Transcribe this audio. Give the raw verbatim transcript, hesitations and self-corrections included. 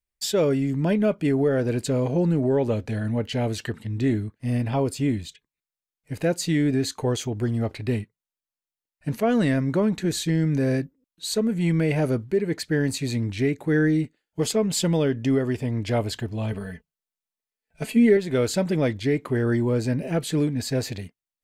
So you might not be aware that it's a whole new world out there in what JavaScript can do and how it's used. If that's you, this course will bring you up to date. And finally, I'm going to assume that some of you may have a bit of experience using jQuery or some similar do-everything JavaScript library. A few years ago, something like jQuery was an absolute necessity.